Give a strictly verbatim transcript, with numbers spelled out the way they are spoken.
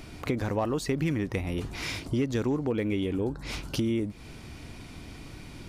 के घर वालों से भी मिलते हैं। ये ये ज़रूर बोलेंगे ये लोग कि